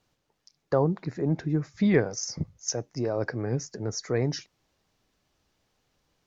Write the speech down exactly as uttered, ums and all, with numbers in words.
"Don't give in to your fears," said the alchemist in a strangely